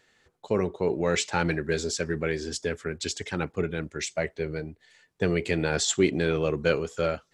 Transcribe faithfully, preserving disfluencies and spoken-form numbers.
quote unquote worst time in your business. Everybody's is different, just to kind of put it in perspective. And then we can uh, sweeten it a little bit with a,